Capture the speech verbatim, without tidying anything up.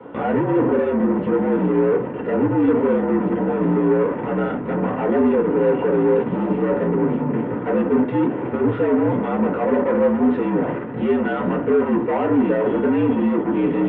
அறிவியல் குறைந்திருக்கிறோமோ இல்லையோ, கல்வியில் குறைந்திருக்கிறோமோ இல்லையோ, ஆனால் நம்ம அளவியல் குறையோ ஈஸியாக கண்டுபிடிக்கும். அதை பற்றி பெருசாகவும் நாம கவலைப்படுறதும் செய்வோம். ஏன்னா மற்றவர்கள் பார்வையில உடனே செய்யக்கூடியது